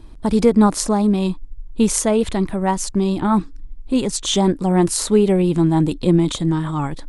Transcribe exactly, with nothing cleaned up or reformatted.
But he did not slay me. He saved and caressed me. Ah, he is gentler and sweeter even than the image in my heart.